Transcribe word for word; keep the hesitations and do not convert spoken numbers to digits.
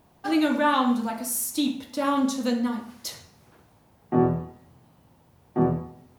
Around like a steep down to the night.